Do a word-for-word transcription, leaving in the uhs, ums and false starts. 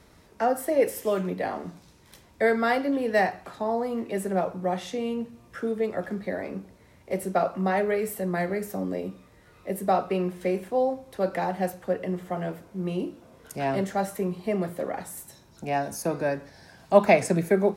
I would say it slowed me down. It reminded me that calling isn't about rushing, proving, or comparing. It's about my race and my race only. It's about being faithful to what God has put in front of me yeah. and trusting him with the rest. Yeah, that's so good. Okay, so before,